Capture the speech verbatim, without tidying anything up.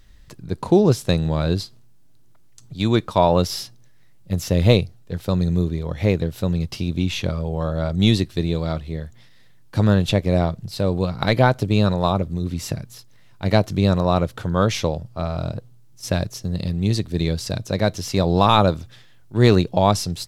the coolest thing was you would call us and say, hey, they're filming a movie, or hey, they're filming a T V show or a music video out here. Come on and check it out. And so well, I got to be on a lot of movie sets. I got to be on a lot of commercial uh, sets and, and music video sets. I got to see a lot of really awesome